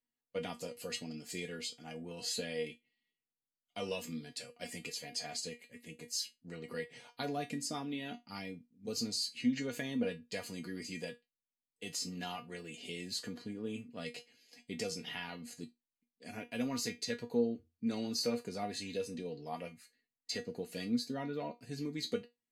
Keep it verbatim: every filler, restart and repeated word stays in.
but not the first one in the theaters. And I will say, I love Memento. I think it's fantastic. I think it's really great. I like Insomnia. I wasn't as huge of a fan, but I definitely agree with you that it's not really his completely. Like, it doesn't have the, I don't want to say typical Nolan stuff, because obviously he doesn't do a lot of typical things throughout his, all, his movies, but